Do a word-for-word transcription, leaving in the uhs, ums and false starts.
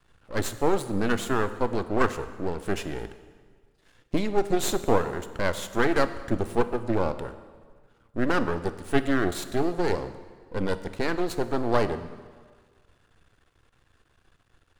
I suppose the Minister of Public Worship will officiate. He with his supporters pass straight up to the foot of the altar. Remember that the figure is still veiled and that the candles have been lighted